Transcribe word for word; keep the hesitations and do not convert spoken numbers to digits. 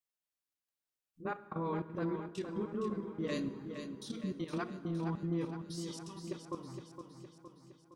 La parole est à Monsieur Bruno Millienne, pour soutenir l'amendement numéro six cent quatre-vingts.